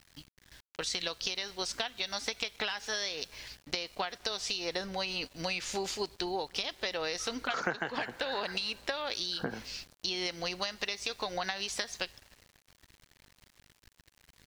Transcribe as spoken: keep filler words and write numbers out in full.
Por si lo quieres buscar. Yo no sé qué clase de, de cuarto, si eres muy muy fufu tú o qué, pero es un cuarto, un cuarto bonito y, y de muy buen precio con una vista espectacular.